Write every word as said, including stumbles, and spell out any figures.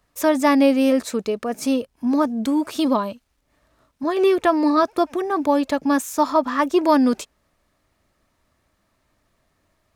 Boxer जाने rail छुटेपछि म दुखी भएँ। मैले एउटा महत्त्वपूर्ण बैठकमा सहभागी बन्नु थियो।